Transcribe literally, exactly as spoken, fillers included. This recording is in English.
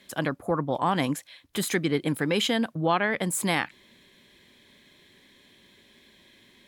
under portable awnings, distributed information, water, and snacks.